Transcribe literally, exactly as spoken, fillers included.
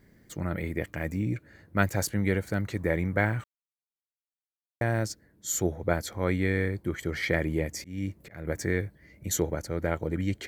اونم عید قدیر، من تصمیم گرفتم که در این بخش از صحبت‌های دکتر شریعتی که البته این صحبت‌ها در قالب یک